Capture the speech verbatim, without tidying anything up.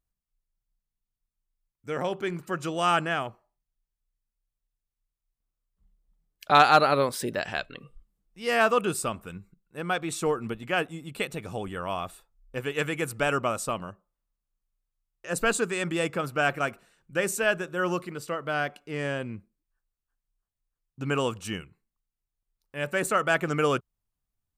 They're hoping for July now. I, I, I don't see that happening. Yeah, they'll do something. It might be shortened, but you got you, you can't take a whole year off if it, if it gets better by the summer. Especially if the N B A comes back. Like they said that they're looking to start back in the middle of June. And if they start back in the middle of